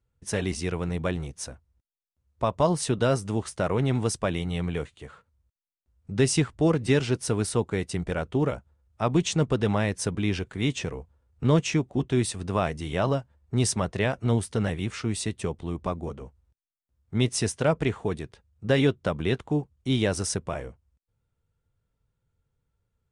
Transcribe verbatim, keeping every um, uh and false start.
специализированной больнице. Попал сюда с двухсторонним воспалением легких. До сих пор держится высокая температура, обычно поднимается ближе к вечеру, ночью кутаюсь в два одеяла, несмотря на установившуюся теплую погоду. Медсестра приходит, дает таблетку, и я засыпаю.